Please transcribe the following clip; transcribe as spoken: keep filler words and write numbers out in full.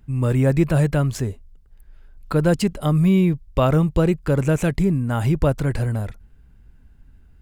मर्यादित आहेत आमचे! कदाचित आम्ही पारंपरिक कर्जासाठी नाही पात्र ठरणार.